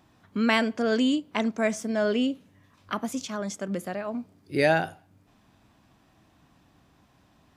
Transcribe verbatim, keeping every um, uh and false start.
mentally and personally, apa sih challenge terbesarnya Om? Ya